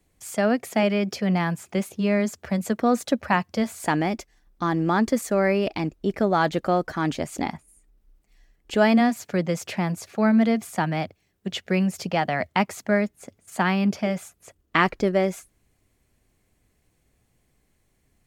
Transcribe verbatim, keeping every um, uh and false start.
So excited to announce this year's Principles to Practice Summit on Montessori and Ecological Consciousness. Join us for this transformative summit, which brings together experts, scientists, activists,